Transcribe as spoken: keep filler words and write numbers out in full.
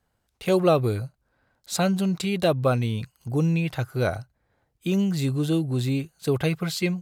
थेवब्लाबो, सानजुनथि दाब्बानि गुननि थाखोआ इं जिगुजौ गुजि जौथायफोरसिम